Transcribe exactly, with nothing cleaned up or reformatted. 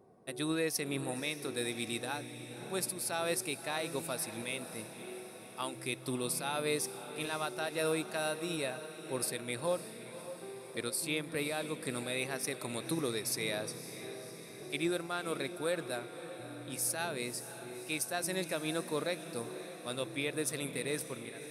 Me ayudes en mis momentos de debilidad, pues tú sabes que caigo fácilmente. Aunque tú lo sabes, en la batalla doy cada día por ser mejor, pero siempre hay algo que no me deja ser como tú lo deseas. Querido hermano, recuerda y sabes que estás en el camino correcto cuando pierdes el interés por mirar.